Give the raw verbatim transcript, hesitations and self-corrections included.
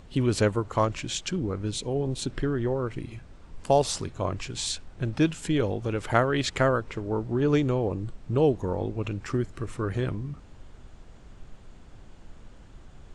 He was ever conscious, too, of his own superiority, falsely conscious, and did feel that if Harry's character were really known, no girl would in truth prefer him.